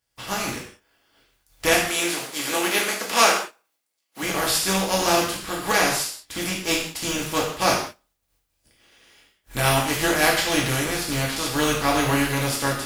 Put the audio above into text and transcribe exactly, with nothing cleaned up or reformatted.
behind it. That means even though we didn't make the putt, we are still allowed to progress to the eighteen-foot putt. Now, if you're actually doing this, and you actually, this is really probably where you're going to start to